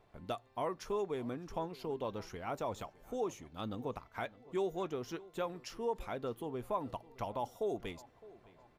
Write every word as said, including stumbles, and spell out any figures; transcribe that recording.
的，而车尾门窗受到的水压较小，或许呢能够打开，又或者是将车牌的座位放倒，找到后备。